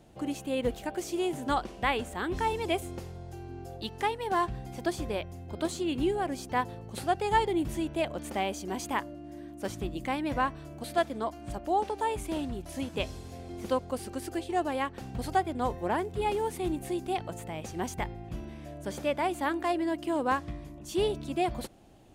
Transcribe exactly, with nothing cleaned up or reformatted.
お送りしている企画シリーズのだいさんかいめです。いっかいめは瀬戸市で今年リニューアルした子育てガイドについてお伝えしました。そしてにかいめは子育てのサポート体制について、瀬戸っ子すくすく広場や子育てのボランティア要請についてお伝えしました。そしてだいさんかいめの今日は地域で子育て